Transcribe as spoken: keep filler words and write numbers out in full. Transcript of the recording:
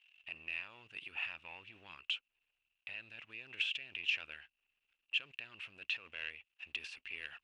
And now that you have all you want, and that we understand each other, jump down from the Tilbury and disappear.